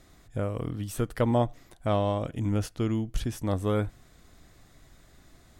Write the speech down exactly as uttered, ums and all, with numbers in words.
výsledkama investorů při snaze